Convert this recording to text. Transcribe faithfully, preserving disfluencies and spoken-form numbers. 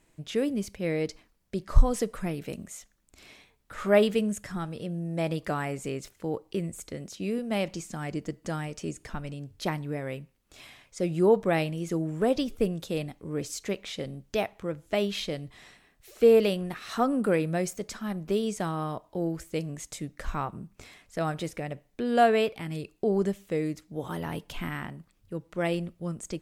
during this period because of cravings. Cravings come in many guises. For instance, you may have decided the diet is coming in January. So your brain is already thinking restriction, deprivation, feeling hungry most of the time. These are all things to come. So I'm just going to blow it and eat all the foods while I can. Your brain wants to